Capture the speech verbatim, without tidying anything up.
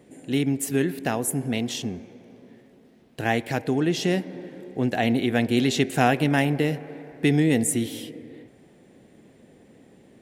leben zwölftausend Menschen. Drei katholische und eine evangelische Pfarrgemeinde bemühen sich,